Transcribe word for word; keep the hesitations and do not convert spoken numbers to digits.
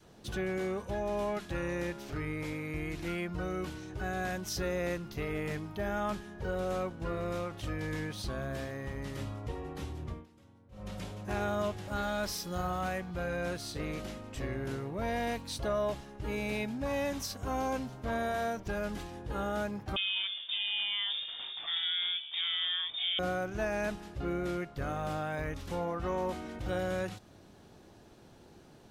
To or did freely move and sent him down the world to save. Help us thy mercy to extol, immense, unfathomed, uncalled. The Lamb who died for all the